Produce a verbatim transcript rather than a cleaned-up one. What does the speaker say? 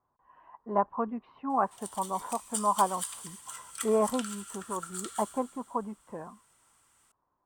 La production a cependant fortement ralenti et est réduite aujourd'hui à quelques producteurs.